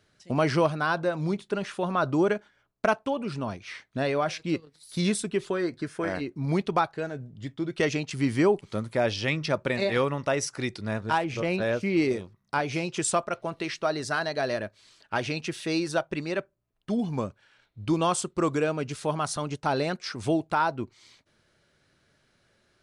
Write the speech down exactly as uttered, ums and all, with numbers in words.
Sim. Uma jornada muito transformadora para todos nós, né? Eu acho que, que isso que foi, que foi é. muito bacana de tudo que a gente viveu. O tanto que a gente aprendeu é, não tá escrito, né? A gente, a gente, só para contextualizar, né, galera? A gente fez a primeira turma do nosso programa de formação de talentos voltado